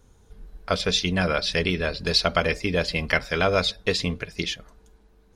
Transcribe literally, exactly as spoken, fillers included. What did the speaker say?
Asesinadas, heridas, desaparecidas y encarceladas es impreciso.